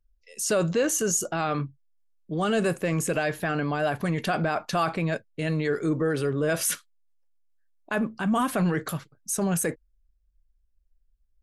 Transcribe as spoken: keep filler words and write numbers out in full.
so this is um, one of the things that I found in my life when you're talking about talking in your Ubers or Lyfts. I'm, I'm often, recall, someone say,